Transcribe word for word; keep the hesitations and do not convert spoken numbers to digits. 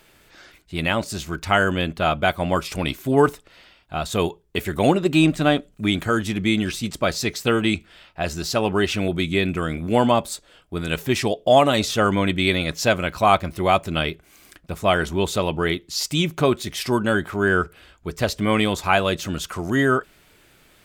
He announced his retirement uh, back on March twenty-fourth. Uh, so if you're going to the game tonight, we encourage you to be in your seats by six thirty as the celebration will begin during warm-ups with an official on-ice ceremony beginning at seven o'clock and throughout the night. The Flyers will celebrate Steve Coates' extraordinary career with testimonials, highlights from his career,